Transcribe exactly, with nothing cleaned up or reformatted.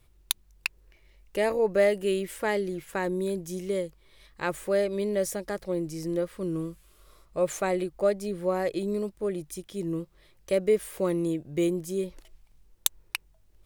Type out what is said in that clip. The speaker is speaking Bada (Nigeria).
Kero bege ifali famille dile afin mille neuf cent quatre-vingt-dix-neuf nou ofali Côte d'Ivoire inyunu politique nou kebe foni bendie